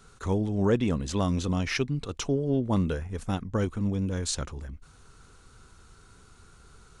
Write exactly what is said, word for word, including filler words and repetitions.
Cold already on his lungs, and I shouldn't at all wonder if that broken window settled him.